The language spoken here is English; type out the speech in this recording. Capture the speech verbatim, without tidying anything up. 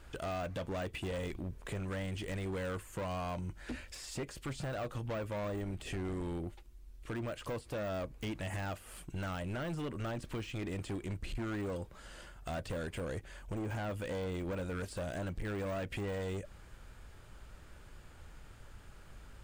uh, double I P A can range anywhere from six percent alcohol by volume to pretty much close to eight and a half, nine. Nine's a little, nine's pushing it into imperial uh, territory. When you have a, whether it's a, an imperial I P A,